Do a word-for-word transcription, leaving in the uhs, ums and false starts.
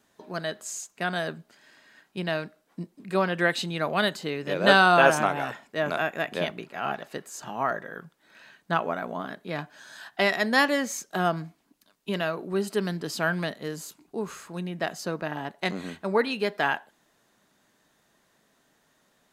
when it's gonna, you know, go in a direction you don't want it to, then yeah, that, no, that's not God. Yeah, no. that, that can't yeah. be God if it's hard or not what I want. Yeah. And, and that is, um, you know, wisdom and discernment is, oof, we need that so bad. And, mm-hmm. and where do you get that?